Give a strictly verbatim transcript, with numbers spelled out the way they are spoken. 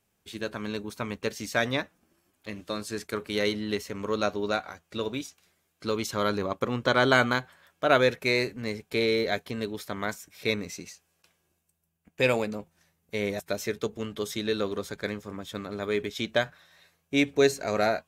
Yoshida también le gusta meter cizaña. Entonces creo que ya ahí le sembró la duda a Clovis. Clovis ahora le va a preguntar a Lana para ver qué, qué, a quién le gusta más Génesis. Pero bueno, eh, hasta cierto punto sí le logró sacar información a la bebecita. Y pues ahora